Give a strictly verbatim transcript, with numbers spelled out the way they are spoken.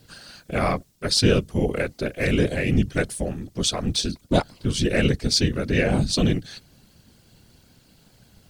er baseret på, at alle er inde i platformen på samme tid. Ja. Det vil sige, at alle kan se, hvad det er. Sådan en